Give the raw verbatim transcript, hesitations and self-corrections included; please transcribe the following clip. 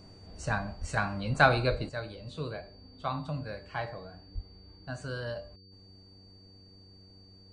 想想营造一个比较严肃的、庄重的开头了，但是